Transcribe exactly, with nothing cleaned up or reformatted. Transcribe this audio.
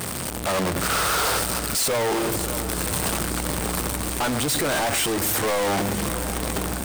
Um, so I'm just going to actually throw